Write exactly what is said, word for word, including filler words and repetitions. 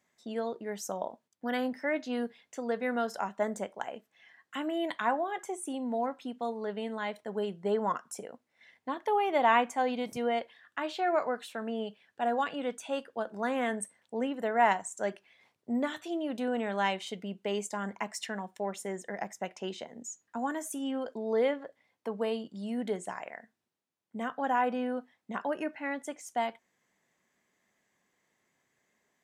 heal your soul. When I encourage you to live your most authentic life, I mean, I want to see more people living life the way they want to. Not the way that I tell you to do it. I share what works for me, but I want you to take what lands, leave the rest. Like, nothing you do in your life should be based on external forces or expectations. I want to see you live the way you desire. Not what I do, not what your parents expect.